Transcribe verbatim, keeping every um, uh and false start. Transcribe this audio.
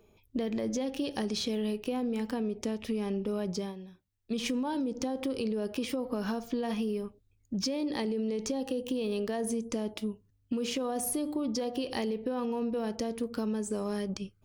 Dada Jackie alisherehekea miaka mitatu ya ndoa jana. Mishumaa mitatu iliwakishwa kwa hafla hiyo. Jane alimletea keki yenye ngazi tatu. Mwisho wa siku Jackie alipewa ng'ombe watatu kama zawadi.